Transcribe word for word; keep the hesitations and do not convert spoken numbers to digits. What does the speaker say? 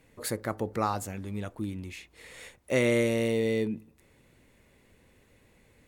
Capo Plaza nel duemilaquindici. E